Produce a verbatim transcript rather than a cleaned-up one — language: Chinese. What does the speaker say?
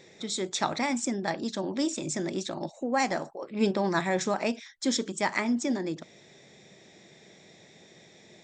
就是挑战性的一种危险性的一种户外的活运动呢？还是说，哎，就是比较安静的那种？